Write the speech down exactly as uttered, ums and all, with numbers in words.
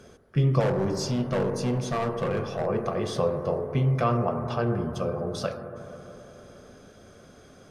邊個會知道尖沙咀海底隧道邊間雲吞麵最好食